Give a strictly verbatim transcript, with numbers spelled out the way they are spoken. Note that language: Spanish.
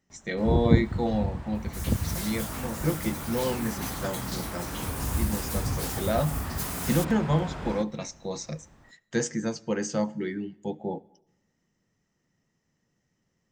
Este, hoy, ¿cómo, cómo te fue con tus amigos? No, creo que no necesitamos como tanto irnos tanto por ese lado, sino que nos vamos por otras cosas. Entonces quizás por eso ha fluido un poco.